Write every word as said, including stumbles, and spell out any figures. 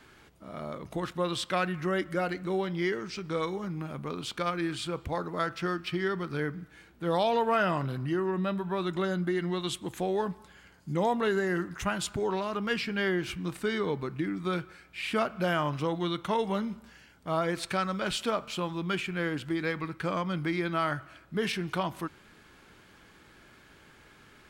Uh, of course, Brother Scotty Drake got it going years ago, and uh, Brother Scotty is a part of our church here, but they're, they're all around. And you remember Brother Glenn being with us before. Normally they transport a lot of missionaries from the field, but due to the shutdowns over the COVID, uh, it's kind of messed up some of the missionaries being able to come and be in our mission conference.